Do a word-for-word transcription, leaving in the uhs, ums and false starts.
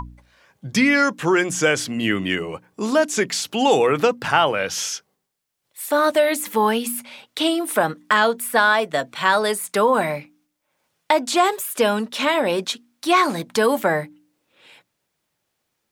Dear Princess Mew Mew, let's explore the palace. Father's voice came from outside the palace door. A gemstone carriage galloped over.